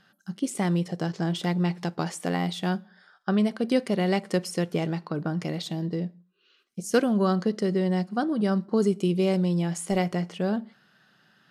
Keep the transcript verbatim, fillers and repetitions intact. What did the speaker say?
A kiszámíthatatlanság megtapasztalása, aminek a gyökere legtöbbször gyermekkorban keresendő. Egy szorongóan kötődőnek van ugyan pozitív élménye a szeretetről,